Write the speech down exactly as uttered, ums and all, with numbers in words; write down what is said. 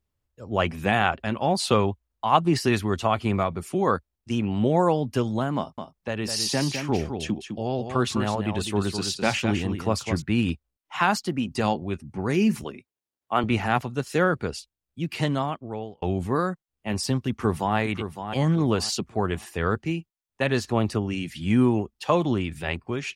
like that. And also, obviously, as we were talking about before, the moral dilemma that is, that is central, central to, to all personality, personality disorders, disorders, especially, especially in cluster, in cluster B, has to be dealt with bravely on behalf of the therapist. You cannot roll over and simply provide, provide endless provide. supportive therapy that is going to leave you totally vanquished